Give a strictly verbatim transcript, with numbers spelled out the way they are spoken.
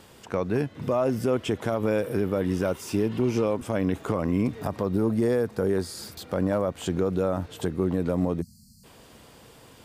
Szkody. Bardzo ciekawe rywalizacje, dużo fajnych koni, a po drugie to jest wspaniała przygoda, szczególnie dla młodych.